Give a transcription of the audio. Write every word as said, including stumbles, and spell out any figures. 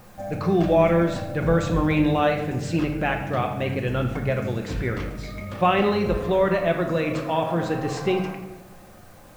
The cool waters, diverse marine life, and scenic backdrop make it an unforgettable experience. Finally, the Florida Everglades offers a distinct